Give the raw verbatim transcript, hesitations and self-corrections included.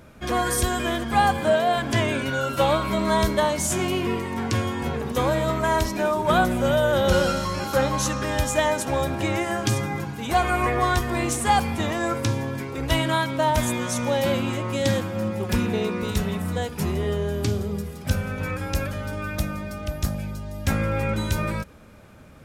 My southern brother, native of the land I see, and loyal as no other. Friendship is as one gives, the other one receptive. We may not pass this way again, but we may be reflective.